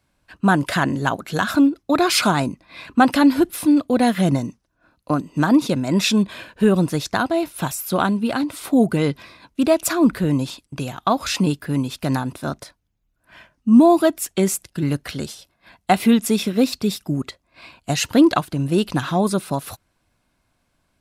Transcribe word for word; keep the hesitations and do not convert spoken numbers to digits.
Man kann laut lachen oder schreien, man kann hüpfen oder rennen. Und manche Menschen hören sich dabei fast so an wie ein Vogel, wie der Zaunkönig, der auch Schneekönig genannt wird. Moritz ist glücklich. Er fühlt sich richtig gut. Er springt auf dem Weg nach Hause vor Freude